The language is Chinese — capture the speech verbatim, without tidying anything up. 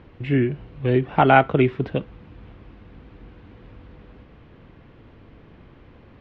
据为帕拉克利夫特。